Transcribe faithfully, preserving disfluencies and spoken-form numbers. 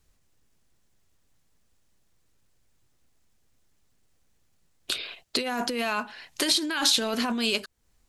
对呀，对呀，但是那时候他们也